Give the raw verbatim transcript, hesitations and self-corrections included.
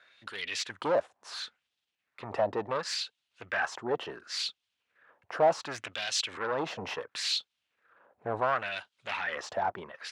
greatest of gifts. Contentedness, the best riches. Trust is the best of relationships. Nirvana, the highest happiness.